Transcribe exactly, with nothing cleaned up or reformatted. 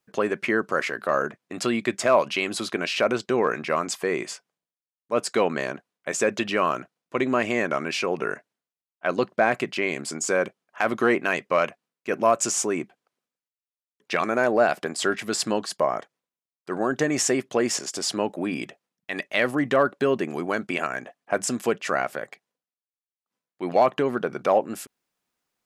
play the peer pressure card until you could tell James was going to shut his door in John's face. "Let's go, man," I said to John, putting my hand on his shoulder. I looked back at James and said, "Have a great night, bud. Get lots of sleep." John and I left in search of a smoke spot. There weren't any safe places to smoke weed, and every dark building we went behind had some foot traffic. We walked over to the Dalton